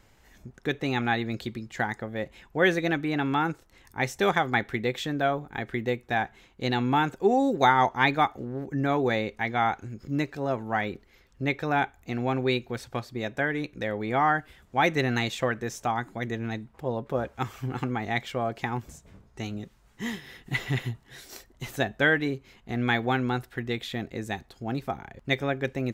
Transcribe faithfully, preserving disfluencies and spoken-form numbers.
Good thing I'm not even keeping track of it. Where is it going to be in a month? I still have my prediction, though. I predict that in a month. Oh, wow. I got... No way. I got Nikola right. Nikola in one week was supposed to be at thirty. There we are. Why didn't I short this stock? Why didn't I pull a put on, on my actual accounts? Dang it. It's at thirty, and my one month prediction is at twenty-five. Nikola, good thing